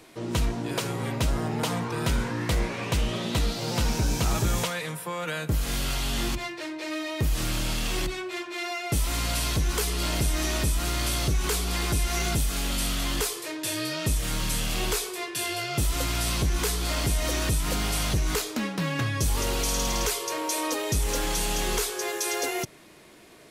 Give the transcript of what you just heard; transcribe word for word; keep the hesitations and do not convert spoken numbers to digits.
Yeah, we know not that. I've been waiting for that.